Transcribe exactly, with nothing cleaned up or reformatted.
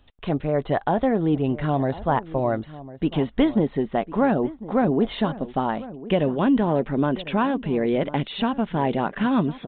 compared to other leading commerce platforms, because businesses that grow, grow with Shopify. Get a one dollar per month trial period at shopify dot com